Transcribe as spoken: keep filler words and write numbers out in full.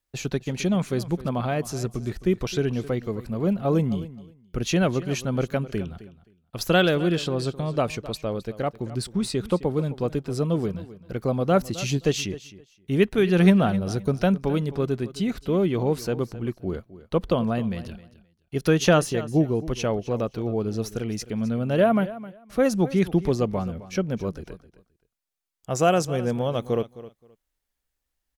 що таким чином Facebook намагається запобігти поширенню фейкових новин, але ні. Причина виключно меркантильна. Австралія вирішила законодавчо поставити крапку в дискусії, хто повинен платити за новини – рекламодавці чи читачі. І відповідь оригінальна – за контент повинні платити ті, хто його в себе публікує, тобто онлайн-медіа. І в той час, як Google почав укладати угоди з австралійськими новинарями, Facebook їх тупо забанив, щоб не платити. А зараз ми йдемо на корот...